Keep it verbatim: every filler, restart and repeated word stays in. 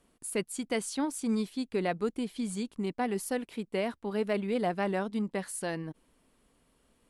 Cette citation signifie que la beauté physique n'est pas le seul critère pour évaluer la valeur d'une personne.